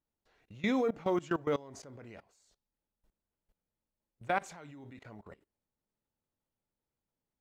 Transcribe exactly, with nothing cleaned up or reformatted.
You impose your will on somebody else. That's how you will become great.